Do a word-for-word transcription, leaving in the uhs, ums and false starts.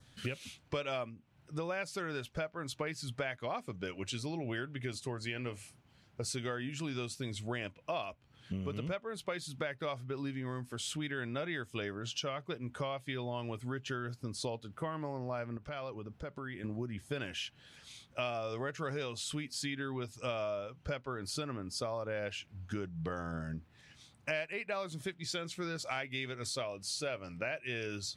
Yep. But um, the last third of this pepper and spices back off a bit, which is a little weird because towards the end of a cigar, usually those things ramp up. Mm-hmm. But the pepper and spices backed off a bit, leaving room for sweeter and nuttier flavors. Chocolate and coffee, along with rich earth and salted caramel, enliven the palate with a peppery and woody finish. Uh, the Retrohale sweet cedar with uh, pepper and cinnamon, solid ash, good burn. At eight dollars and fifty cents for this, I gave it a solid seven. That is